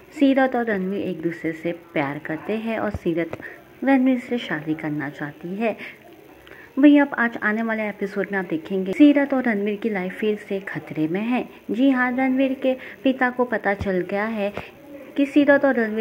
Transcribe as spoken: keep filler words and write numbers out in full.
सीरत और रणवीर एक दूसरे से प्यार करते हैं और सीरत रणवीर से शादी करना चाहती है। वही अब आज आने वाले एपिसोड में आप देखेंगे सीरत और रणवीर की लाइफ फिर से खतरे में है। जी हाँ, रणवीर के पिता को पता चल गया है कि सीरत और रणवीर